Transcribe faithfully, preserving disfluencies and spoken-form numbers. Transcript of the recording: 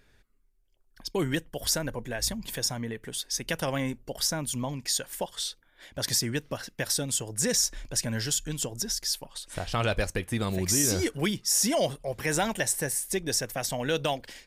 c'est pas huit pour cent de la population qui fait cent mille et plus. C'est quatre-vingts pour cent du monde qui se force. Parce que c'est huit personnes sur dix, parce qu'il y en a juste une sur dix qui se force. Ça change la perspective en maudit. Si, oui, si on, on présente la statistique de cette façon-là, donc